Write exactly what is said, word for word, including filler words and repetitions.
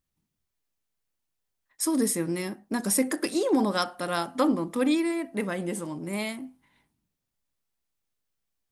そうですよね。なんかせっかくいいものがあったら、どんどん取り入れればいいんですもんね。